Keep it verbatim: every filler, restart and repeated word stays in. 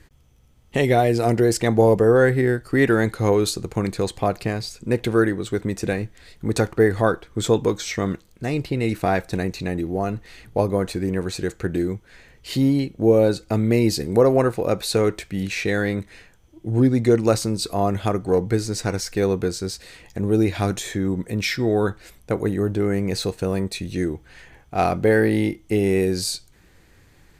Hey guys, Andres Gamboa Barrera here, creator and co-host of the Ponytails podcast. Nick DeVerde was with me today, and we talked to Barry Hart, who sold books from nineteen eighty-five to nineteen ninety-one while going to the University of Purdue. He was amazing. What a wonderful episode to be sharing really good lessons on how to grow a business, how to scale a business, and really how to ensure that what you're doing is fulfilling to you. Uh, Barry is